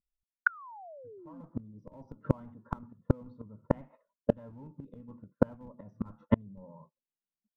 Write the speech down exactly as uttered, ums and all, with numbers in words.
Part of me is also trying to come to terms with the fact that I won't be able to travel as much anymore.